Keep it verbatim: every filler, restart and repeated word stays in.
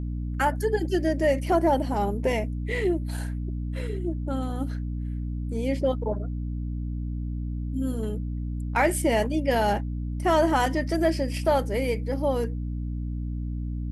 啊，对对对对对，跳跳糖，对，嗯，你一说我，嗯，而且那个跳跳糖就真的是吃到嘴里之后，